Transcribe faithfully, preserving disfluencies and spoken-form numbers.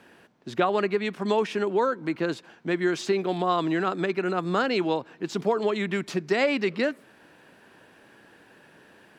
Does God want to give you a promotion at work because maybe you're a single mom and you're not making enough money? Well, it's important what you do today to get